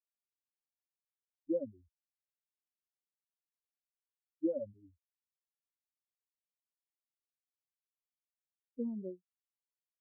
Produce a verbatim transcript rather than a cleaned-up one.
journey, journey, journey,